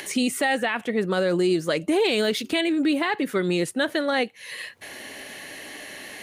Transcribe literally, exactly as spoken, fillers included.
He says after his mother leaves, like, dang, like she can't even be happy for me. It's nothing like